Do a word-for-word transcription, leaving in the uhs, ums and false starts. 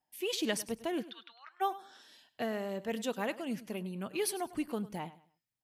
difficile aspettare il tuo turno eh, per giocare con il trenino. Io sono qui con te.